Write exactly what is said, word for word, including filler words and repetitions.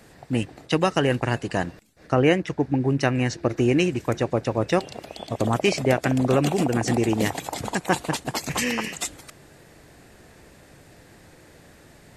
Nih, coba kalian perhatikan. Kalian cukup mengguncangnya seperti ini, dikocok-kocok-kocok, otomatis dia akan menggelembung dengan sendirinya.